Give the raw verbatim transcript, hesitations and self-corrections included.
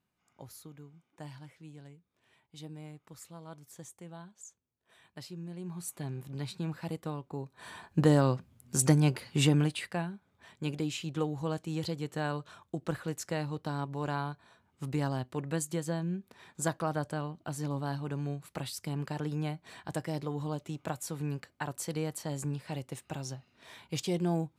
osudu téhle chvíli, že mi poslala do cesty vás. Naším milým hostem v dnešním Charitolku byl Zdeněk Žemlička, někdejší dlouholetý ředitel uprchlického tábora v Bělé pod Bezdězem, zakladatel azylového domu v pražském Karlíně a také dlouholetý pracovník arcidiecézní charity v Praze. Ještě jednou